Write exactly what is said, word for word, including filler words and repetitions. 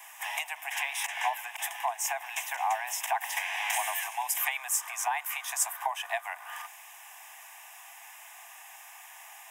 Interpretation of the two point seven liter R S ducktail, one of the most famous design features of Porsche ever.